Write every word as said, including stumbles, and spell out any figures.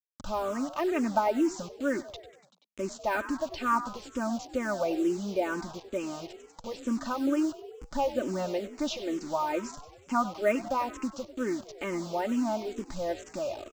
Polly, I'm going to buy you some fruit." They stopped at the top of the stone stairway leading down to the sands, where some comely peasant women, fishermen's wives, held great baskets of fruit, and in one hand was a pair of scales.